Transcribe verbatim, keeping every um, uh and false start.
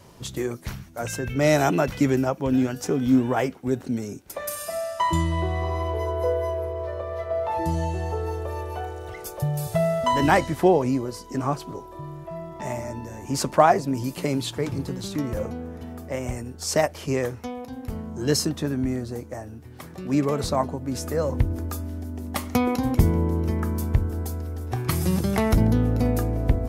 Mister Duke, I said, man, I'm not giving up on you until you write with me. The night before, he was in hospital, and uh, he surprised me. He came straight into the studio and sat here, listened to the music, and we wrote a song called Be Still.